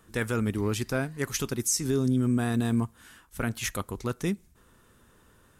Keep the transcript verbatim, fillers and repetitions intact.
To je velmi důležité, jakožto tady civilním jménem Františka Kotlety.